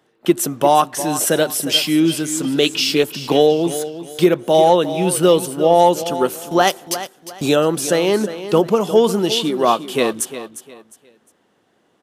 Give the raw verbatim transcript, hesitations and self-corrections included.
Get some boxes, set up some shoes as some makeshift goals. Get a ball and use those walls to reflect. You know what I'm saying? Don't put holes in the sheetrock, kids.